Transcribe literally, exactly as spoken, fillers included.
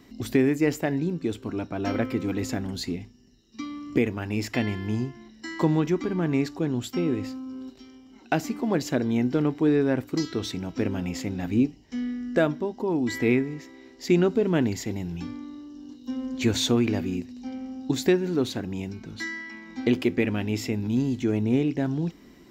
Ustedes ya están limpios por la palabra que yo les anuncié. Permanezcan en mí, como yo permanezco en ustedes. Así como el sarmiento no puede dar frutos si no permanece en la vid, tampoco ustedes si no permanecen en mí. Yo soy la vid, ustedes los sarmientos. El que permanece en mí y yo en él da mucho